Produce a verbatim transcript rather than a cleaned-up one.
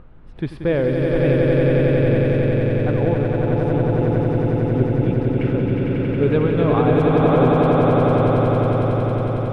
To spare is pain, and all that I see, you need to trip, though there were no eyes.